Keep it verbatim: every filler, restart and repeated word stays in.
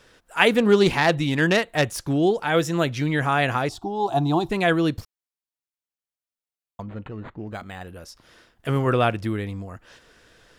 I even really had the internet at school. I was in like junior high and high school. And the only thing I really played until the school got mad at us and we weren't allowed to do it anymore.